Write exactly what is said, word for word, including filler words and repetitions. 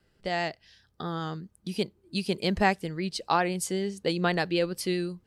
that um, you can you can impact and reach audiences that you might not be able to